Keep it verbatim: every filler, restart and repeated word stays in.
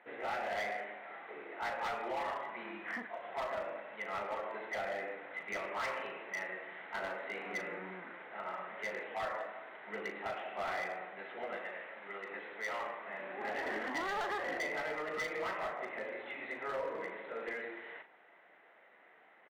The guy that I, I, I want to be a part of, you know, I want this guy to be on my team, and, and I'm seeing him um, get his heart really touched by this woman, and it really pisses me off, and, and, and, and it really breaks my heart because he's choosing her over me. So there's